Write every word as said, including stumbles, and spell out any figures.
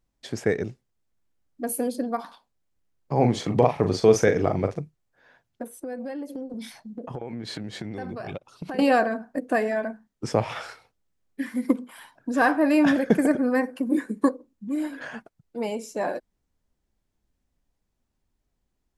في سائل. بس مش البحر. هو مش في البحر بس هو سائل عامة. بس ما تبلش من البحر. هو مش مش النونو، طب لا. طيارة، الطيارة. صح. مش عارفة ليه مركزة في المركب. ماشي.